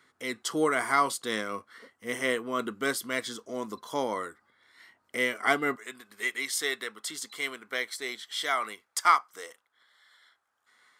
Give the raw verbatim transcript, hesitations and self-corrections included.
and tore the house down and had one of the best matches on the card. And I remember they said that Batista came in the backstage shouting, "Top that."